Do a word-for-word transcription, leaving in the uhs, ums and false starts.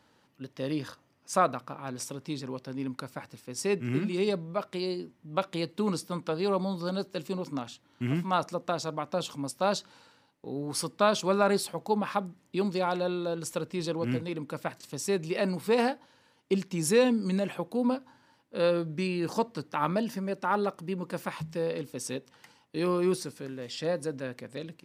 للتاريخ صادقة على الاستراتيجية الوطنية لمكافحة الفساد م- اللي هي بقي بقيت تونس تنتظرها منذ سنة ألفين واثناش اثناش ثلاثة عشر أربعة عشر خمسة عشر وستة عشر ولا رئيس حكومة حب يمضي على الاستراتيجية الوطنية م- لمكافحة الفساد لأنه فيها التزام من الحكومة بخطة عمل فيما يتعلق بمكافحة الفساد. يوسف الشهاد زاد كذلك